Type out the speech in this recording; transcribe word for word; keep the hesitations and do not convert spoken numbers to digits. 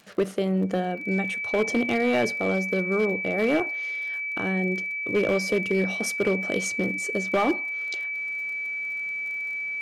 within the metropolitan area as well as the rural area. And we also do hospital placements as well.